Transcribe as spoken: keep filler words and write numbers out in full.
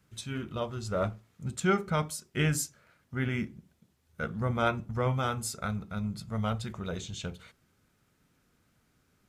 two lovers there. The Two of Cups is really uh, roman romance and, and romantic relationships.